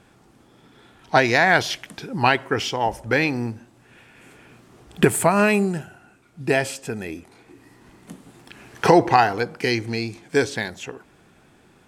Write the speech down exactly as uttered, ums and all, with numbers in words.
I asked Microsoft Bing, define destiny. Copilot gave me this answer.